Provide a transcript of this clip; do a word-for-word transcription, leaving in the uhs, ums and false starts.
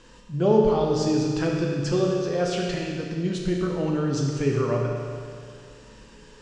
No policy is attempted until it is ascertained that the newspaper owner is in favor of it.